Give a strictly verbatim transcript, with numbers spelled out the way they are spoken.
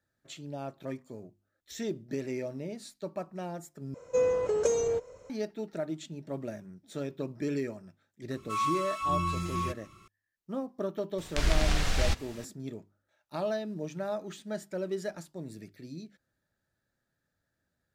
začíná trojkou. tři biliony sto patnáct je tu tradiční problém. Co je to bilion? Kde to žije a co to žere? No, proto to srovnání s délkou vesmíru. Ale možná už jsme z televize aspoň zvyklí,